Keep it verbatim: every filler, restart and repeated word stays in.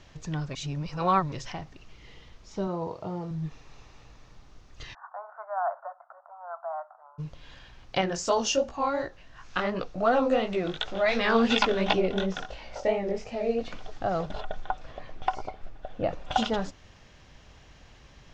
It's another achievement. The alarm is happy. So, um... I forgot if that's a good thing or a bad thing. And the social part, I'm, what I'm gonna do right now, I'm just gonna get in this, stay in this cage. Oh. Yeah, he's not...